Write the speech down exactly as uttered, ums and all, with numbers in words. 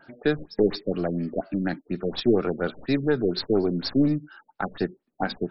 és per la inactivació reversible del seu enzim acet